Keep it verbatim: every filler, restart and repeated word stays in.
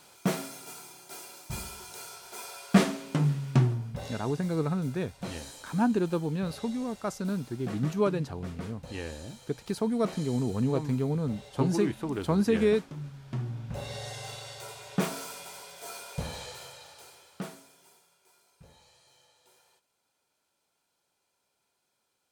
라고 생각을 하는데 예. 가만 들여다보면 석유와 가스는 되게 민주화된 자원이에요. 예. 그러니까 특히 석유 같은 경우는 원유 같은 경우는 전, 세, 있어, 전 세계에 예.